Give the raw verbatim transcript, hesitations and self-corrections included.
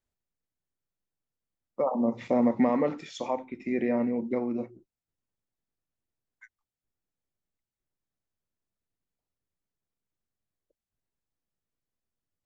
فاهمك فاهمك، ما عملتش صحاب كتير يعني والجو ده.